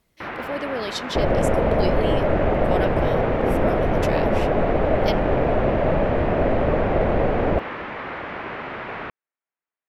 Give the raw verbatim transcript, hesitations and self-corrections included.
before the relationship is completely, quote unquote, thrown in the trash. And